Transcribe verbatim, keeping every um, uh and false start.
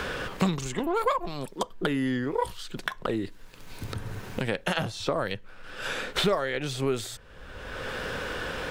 Okay, sorry. Sorry, I just was